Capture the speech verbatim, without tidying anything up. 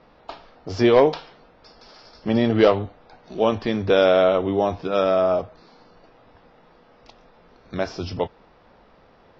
zero, meaning we are wanting the we want the message box